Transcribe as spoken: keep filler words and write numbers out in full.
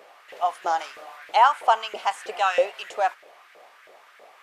of money. Our funding has to go into our